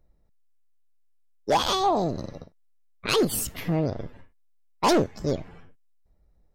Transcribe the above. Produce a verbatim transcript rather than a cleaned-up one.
Yay! Ice cream! Thank you!